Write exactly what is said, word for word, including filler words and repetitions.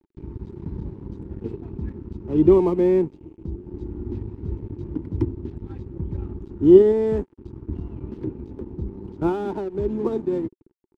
How you doing, my man? Yeah. Ah, maybe one day.